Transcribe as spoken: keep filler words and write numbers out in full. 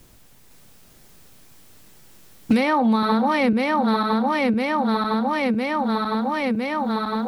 没有吗？我也没有吗？我也没有吗？我也没有吗？我也没有吗？